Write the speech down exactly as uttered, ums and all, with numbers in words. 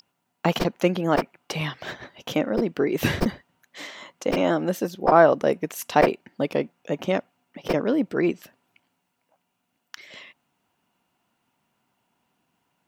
I kept thinking like, damn, I can't really breathe. Damn, this is wild. Like, it's tight. Like, I, I can't, I can't really breathe.